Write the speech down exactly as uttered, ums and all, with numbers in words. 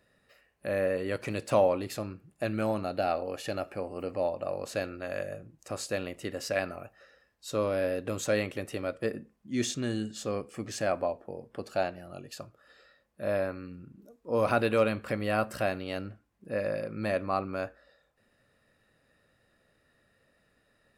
eh, jag kunde ta liksom en månad där och känna på hur det var där och sen eh, ta ställning till det senare. Så eh, de sa egentligen till mig att just nu så fokuserar jag bara på, på träningarna liksom. Eh, och hade då den premiärträningen eh, med Malmö.